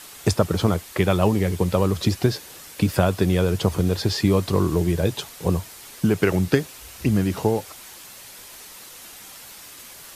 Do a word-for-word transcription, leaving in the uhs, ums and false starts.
esta persona, que era la única que contaba los chistes, quizá tenía derecho a ofenderse si otro lo hubiera hecho, ¿o no? Le pregunté y me dijo